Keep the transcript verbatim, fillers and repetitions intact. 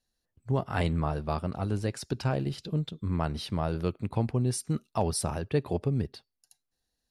Nur einmal waren alle sechs beteiligt und manchmal wirkten Komponisten außerhalb der Gruppe mit.